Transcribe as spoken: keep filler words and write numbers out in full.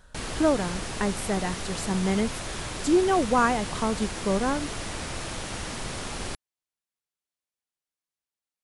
Clodagh, I said after some minutes, do you know why I called you Clodagh?